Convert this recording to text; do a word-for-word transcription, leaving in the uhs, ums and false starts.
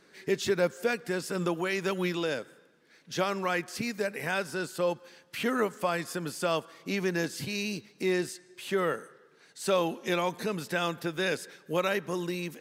It should affect us in the way that we live. John writes, he that has this hope purifies himself even as he is pure. So it all comes down to this. What I believe